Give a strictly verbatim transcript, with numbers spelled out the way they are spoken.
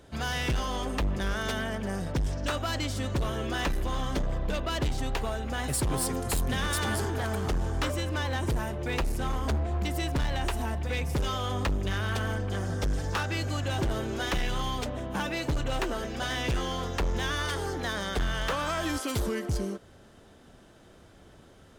My own, nah, nah. Nobody should call my phone. Nobody should call my Exclusive phone. Nah, nah. This is my last heartbreak song. This is my last heartbreak song. Nah, nah. I'll be good all on my own. I'll be good all on my own. Nah, nah. Why are you so quick to